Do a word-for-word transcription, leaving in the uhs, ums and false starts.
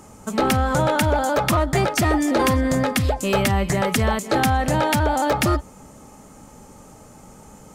पग चंदन हे राजा जाता रा